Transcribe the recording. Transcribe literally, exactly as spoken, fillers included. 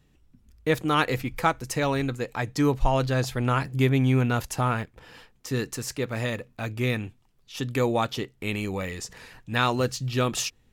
If not, if you caught the tail end of it, I do apologize for not giving you enough time to, to skip ahead. Again, should go watch it anyways. Now let's jump